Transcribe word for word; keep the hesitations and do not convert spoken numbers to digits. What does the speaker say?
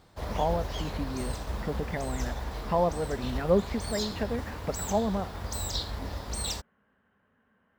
Call up C C U, Coastal Carolina. Call up Liberty. Now those two play each other, but call them up.